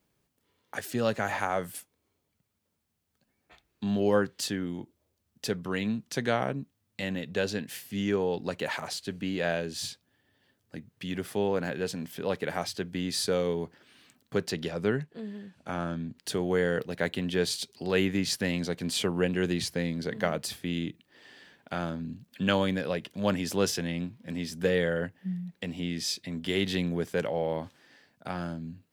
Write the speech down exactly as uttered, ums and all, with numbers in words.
I feel like I have more to to bring to God, and it doesn't feel like it has to be as like beautiful, and it doesn't feel like it has to be so put together, mm-hmm. um, to where like I can just lay these things, I can surrender these things at mm-hmm. God's feet, um, knowing that like one, he's listening and he's there mm-hmm. and he's engaging with it all. Um,